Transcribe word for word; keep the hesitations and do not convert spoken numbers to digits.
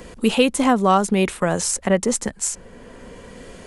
We hate to have laws made for us at a distance.